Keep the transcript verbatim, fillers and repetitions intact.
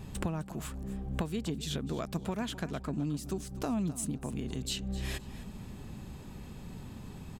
Polaków. Powiedzieć, że była to porażka dla komunistów, to nic nie powiedzieć.